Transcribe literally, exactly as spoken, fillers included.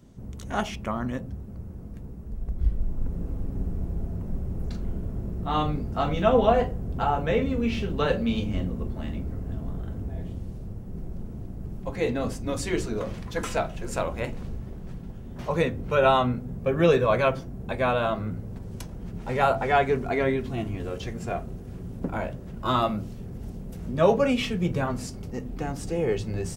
Gosh darn it. Um, um, you know what? Uh, maybe we should let me handle the planning from now on. Okay, no, no, seriously though. Check this out. Check this out, okay? Okay, but um, but really though, I got, I got um, I got, I got a good, I got a good plan here though. Check this out. All right. Um, nobody should be down downstairs in this